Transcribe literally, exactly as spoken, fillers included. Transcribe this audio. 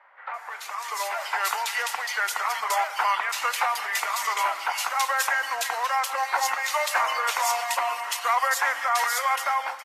Llevo tiempo intentándolo, mami estoy tan mirándolo. Sabe que tu corazón conmigo te hace bamba, sabe que esta beba está